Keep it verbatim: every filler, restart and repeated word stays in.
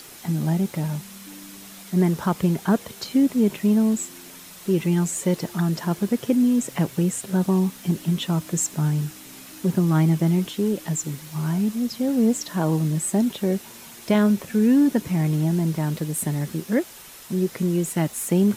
and let it go. And then popping up to the adrenals. The adrenals sit on top of the kidneys at waist level, an inch off the spine, with a line of energy as wide as your wrist, hollow in the center, down through the perineum and down to the center of the earth. And you can use that same